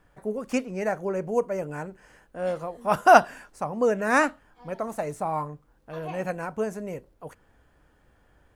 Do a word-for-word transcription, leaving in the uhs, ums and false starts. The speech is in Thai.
กูก็คิดอย่างนี้แหละกูเลยพูดไปอย่างนั้นเออเขาสองหมื่นนะไม่ต้องใส่ซองเออในฐานะเพื่อนสนิทโอเค